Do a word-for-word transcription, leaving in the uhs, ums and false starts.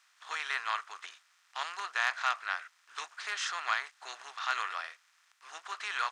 হইলে নরপতি। অঙ্গ দেখ আপনার দুঃখের সময় কভু ভালো লয়। ভূপতি